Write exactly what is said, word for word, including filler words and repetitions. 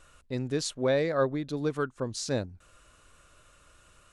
In this way are we delivered from sin.